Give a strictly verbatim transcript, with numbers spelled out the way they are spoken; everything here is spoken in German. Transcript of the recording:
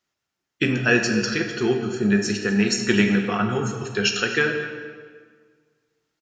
In Altentreptow befindet sich der nächstgelegene Bahnhof auf der Strecke